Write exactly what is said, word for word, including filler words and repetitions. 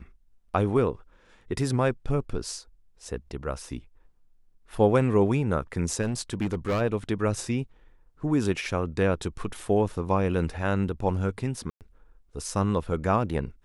"I will. It is my purpose," said de Bracy. "For when Rowena consents to be the bride of de Bracy, who is it shall dare to put forth a violent hand upon her kinsman, the son of her guardian,